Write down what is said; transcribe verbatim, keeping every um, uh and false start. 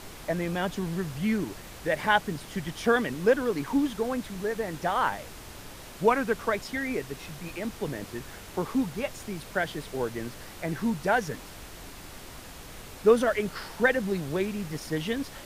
and the amount of review that happens to determine literally who's going to live and die. What are the criteria that should be implemented for who gets these precious organs and who doesn't? Those are incredibly weighty decisions